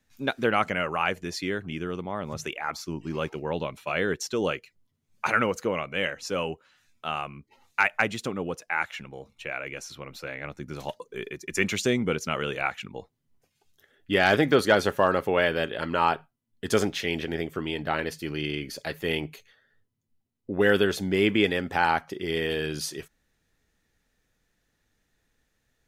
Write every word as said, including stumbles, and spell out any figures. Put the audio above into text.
no, they're not going to arrive this year. Neither of them are, unless they absolutely light the world on fire. It's still like, I don't know what's going on there. So um, I, I just don't know what's actionable, Chad, I guess is what I'm saying. I don't think there's a whole, it's, it's interesting, but it's not really actionable. Yeah, I think those guys are far enough away that I'm not, it doesn't change anything for me in dynasty leagues. I think where there's maybe an impact is if